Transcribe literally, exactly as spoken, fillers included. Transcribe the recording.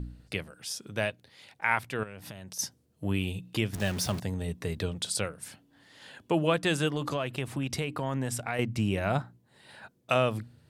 givers, that after an offense, we give them something that they don't deserve. But what does it look like if we take on this idea of